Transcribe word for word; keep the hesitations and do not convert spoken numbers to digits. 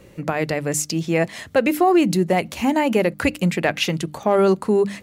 biodiversity here. But before we do that, can I get a quick introduction to Coral Koo?